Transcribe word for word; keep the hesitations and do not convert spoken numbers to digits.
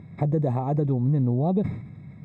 حددها عدد من النواب